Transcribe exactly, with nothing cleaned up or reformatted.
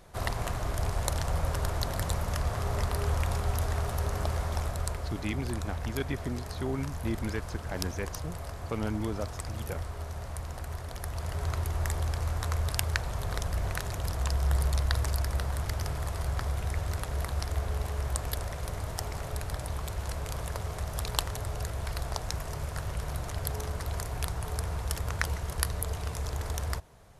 Zudem sind nach dieser Definition Nebensätze keine Sätze, sondern nur Satzglieder.